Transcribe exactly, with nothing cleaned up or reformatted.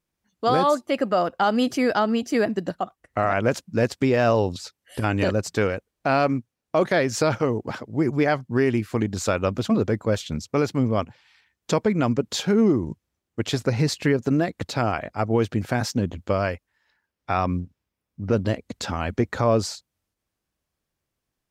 Well, let's... I'll take a boat. I'll meet you. I'll meet you at the dock. All right. Let's let's be elves, Tanya. Let's do it. Um, okay. So we we have really fully decided on. But it's one of the big questions. But let's move on. Topic number two, which is the history of the necktie. I've always been fascinated by um, the necktie because